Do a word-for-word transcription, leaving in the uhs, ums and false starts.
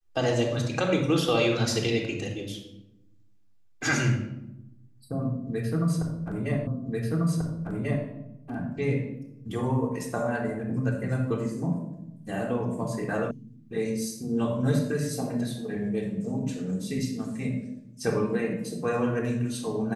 Para diagnosticarlo incluso hay una serie de criterios. Eso- de eso no sabía, de eso no sabía. Ah, que yo estaba leyendo como tal que el alcoholismo, ya lo considerado, es, no, no es precisamente sobrevivir mucho, ¿no? Sí, sino que se vuelve, se puede volver incluso una